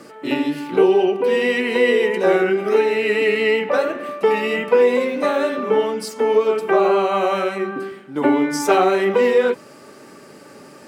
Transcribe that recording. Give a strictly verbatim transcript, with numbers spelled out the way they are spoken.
Ich lob die edlen Reben, die bringen uns gut Wein. Nun sei mir